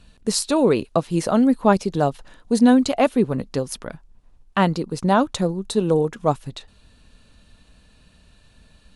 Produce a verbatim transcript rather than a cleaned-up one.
The story of his unrequited love was known to everyone at Dillsborough, and it was now told to Lord Rufford.